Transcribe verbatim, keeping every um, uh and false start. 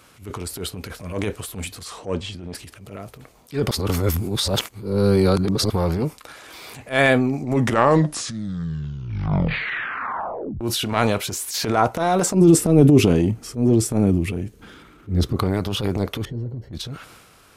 wykorzystujesz tą technologię, po prostu musi to schodzić do niskich temperatur. Ile pastorów w U S A ja nie rozmawiam? Mój grant utrzymania przez trzy lata, ale sądzę, że zostanę dłużej. Sądzę, że zostanę dłużej. Niespokojnie, to już jednak tu się zakotwiczy.